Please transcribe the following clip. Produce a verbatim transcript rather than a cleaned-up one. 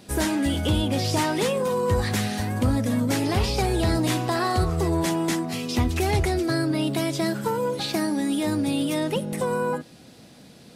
送你一个小礼物，我的未来想要你保护。小哥哥冒昧打招呼，想问有没有地图。